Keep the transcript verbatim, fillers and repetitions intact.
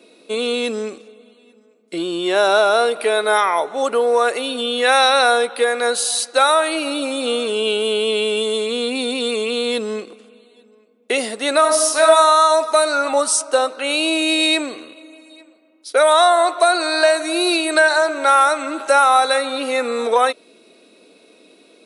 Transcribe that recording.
إياك نعبد وإياك نستعين اهدنا الصراط المستقيم صراط الذين أنعمت عليهم غير